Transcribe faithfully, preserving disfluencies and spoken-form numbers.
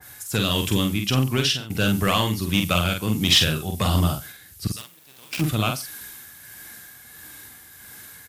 Bestsellerautoren wie John Grisham, Dan Brown sowie Barack und Michelle Obama. Zusammen mit der deutschen Verlags